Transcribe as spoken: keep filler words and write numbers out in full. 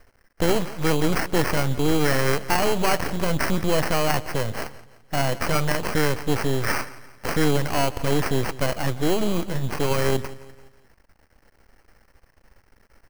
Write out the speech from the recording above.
They've released this on Blu-ray. I watched it on C B S All Access, uh, so I'm not sure if this is true in all places, but I really enjoyed